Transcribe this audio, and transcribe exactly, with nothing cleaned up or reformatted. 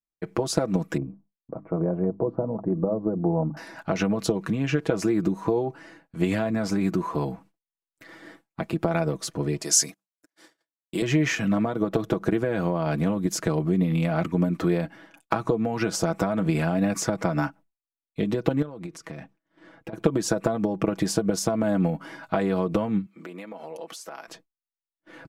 je posadnutý, Bačovia, že je posadnutý Belzebulom a že mocou kniežaťa zlých duchov vyháňa zlých duchov. Aký paradox, poviete si. Ježiš na margo tohto krivého a nelogického obvinenia argumentuje, ako môže Satan vyháňať Satana. Je to nelogické. Takto by Satan bol proti sebe samému a jeho dom by nemohol obstáť.